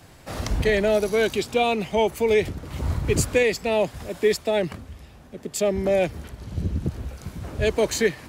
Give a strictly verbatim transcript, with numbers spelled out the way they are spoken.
Okay, now the work is done. Hopefully it stays now at this time. I put some uh, epoxy